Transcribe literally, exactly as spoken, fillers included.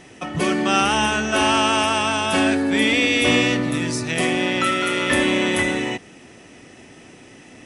I put my life in His hand.